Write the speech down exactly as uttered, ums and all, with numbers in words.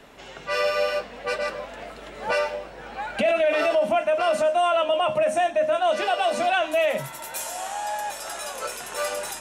Quiero que le brindemos un fuerte aplauso a todas las mamás presentes esta noche. Un aplauso grande.